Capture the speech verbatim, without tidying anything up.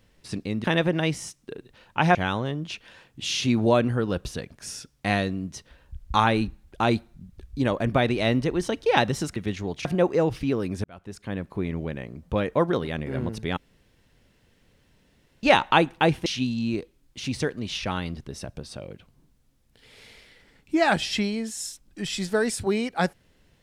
an indie, kind of a nice, I have a challenge. She won her lip syncs, and I, I, you know, and by the end it was like, yeah, this is individual. I have no ill feelings about this kind of queen winning, but, or really any of them, mm. let's be honest. Yeah, I, I think she, she certainly shined this episode. Yeah, she's, she's very sweet. I